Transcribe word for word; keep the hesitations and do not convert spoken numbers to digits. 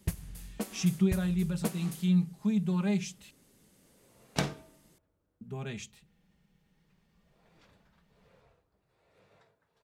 Și tu erai liber să te închini cui dorești. Dorești.